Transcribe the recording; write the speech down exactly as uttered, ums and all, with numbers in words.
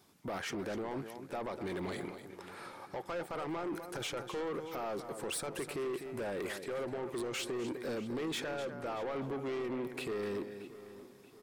بخشودن آن دعوت می نماییم. آقای فرهمند، تشکر از فرصتی که در اختیار ما گذاشتین. میشه در اول بگوین که